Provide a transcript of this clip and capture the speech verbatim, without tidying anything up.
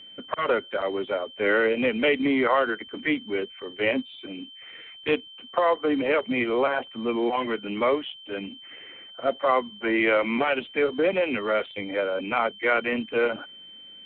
the product I was out there, and it made me harder to compete with for Vince, and it probably helped me to last a little longer than most, and I probably uh, might have still been in the wrestling had I not got into